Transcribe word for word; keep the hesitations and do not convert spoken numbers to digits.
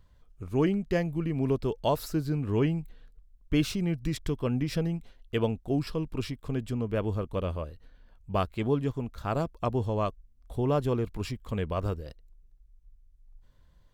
Rowing ট্যাঙ্কগুলি মূলত off season rowing, পেশী নির্দিষ্ট কন্ডিশনিং এবং কৌশল প্রশিক্ষণের জন্য ব্যবহার করা হয়, বা কেবল যখন খারাপ আবহাওয়া খোলা জলের প্রশিক্ষণে বাধা দেয়।